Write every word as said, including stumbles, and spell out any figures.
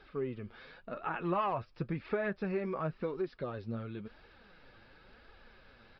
freedom. Uh, at last, to be fair to him, I thought this guy's no liberty.